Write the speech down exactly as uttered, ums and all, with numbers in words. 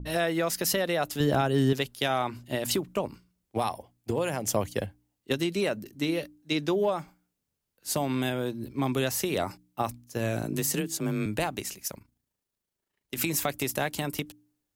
Eh, jag ska säga det att vi är i vecka eh, fjorton. Wow, då har det hänt saker. Ja, det är det. Det, det är då som eh, man börjar se att eh, det ser ut som en bebis liksom. Det finns faktiskt, där kan jag tipp,